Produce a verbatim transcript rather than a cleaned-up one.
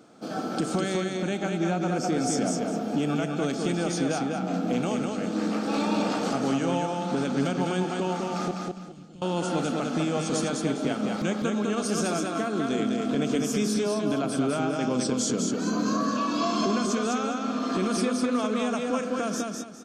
que fue precandidata presidencial y en un acto de generosidad enorme apoyó desde el primer momento todos los del Partido Social Cristiano. Héctor Muñoz es el alcalde en ejercicio de la ciudad de Concepción. Una ciudad que no siempre nos abría las puertas